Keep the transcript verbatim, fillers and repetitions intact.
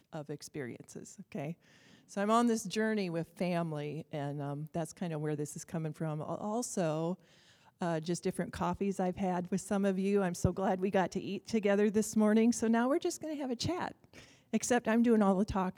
of experiences, okay? So I'm on this journey with family, and um, that's kind of where this is coming from. Also, uh, just different coffees I've had with some of you. I'm so glad we got to eat together this morning. So now we're just going to have a chat, except I'm doing all the talking.